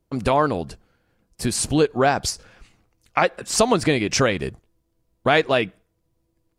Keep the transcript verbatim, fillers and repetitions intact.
Darnold to split reps, I someone's going to get traded, right? Like,